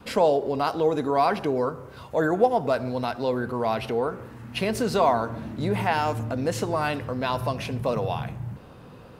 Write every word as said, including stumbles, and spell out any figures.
control will not lower the garage door, or your wall button will not lower your garage door, chances are you have a misaligned or malfunctioned photo eye.